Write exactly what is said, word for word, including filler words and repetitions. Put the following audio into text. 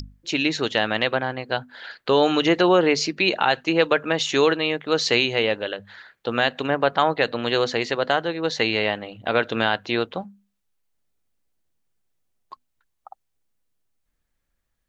Chilli सोचा है मैंने बनाने का। तो मुझे तो वो रेसिपी आती है, बट मैं श्योर नहीं हूँ कि वो सही है या गलत। तो मैं तुम्हें बताऊं क्या, तुम मुझे वो सही से बता दो कि वो सही है या नहीं, अगर तुम्हें आती हो तो।